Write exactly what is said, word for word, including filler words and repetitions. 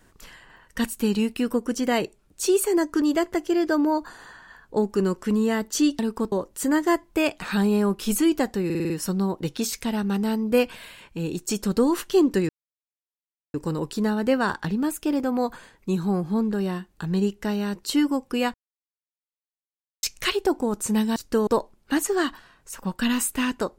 かつて琉球国時代、小さな国だったけれども、多くの国や地域があることをつながって繁栄を築いたというその歴史から学んで、一都道府県というこの沖縄ではありますけれども、日本本土やアメリカや中国やしっかりとこうつながる人と、まずはそこからスタート